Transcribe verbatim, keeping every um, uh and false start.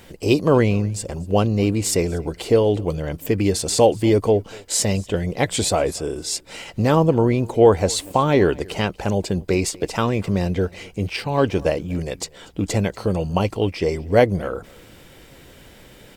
Eight Marines and one Navy sailor were killed when their amphibious assault vehicle sank during exercises. Now the Marine Corps has fired the Camp Pendleton-based battalion commander in charge of that unit, Lieutenant Colonel Michael J. Regner.